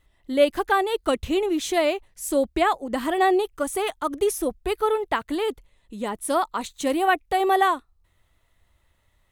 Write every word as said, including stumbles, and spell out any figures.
लेखकाने कठीण विषय सोप्या उदाहरणांनी कसे अगदी सोप्पे करून टाकलेत याचं आश्चर्य वाटतंय मला.